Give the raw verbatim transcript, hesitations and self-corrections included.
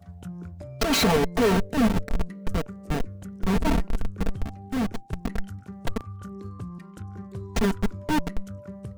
这首对应